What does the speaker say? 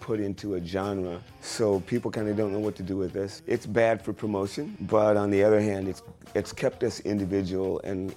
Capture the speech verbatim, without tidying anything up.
put into a genre, so people kind of don't know what to do with this. It's bad for promotion, but on the other hand, it's, it's kept us individual and